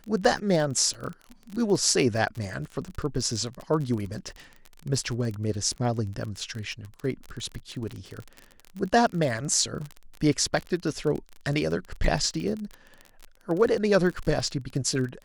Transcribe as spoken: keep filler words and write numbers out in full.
Would that man, sir, we will say that man, for the purposes of argument," Mister Wegg made a smiling demonstration of great perspicuity here, "would that man, sir, be expected to throw any other capacity in? Or would any other capacity be considered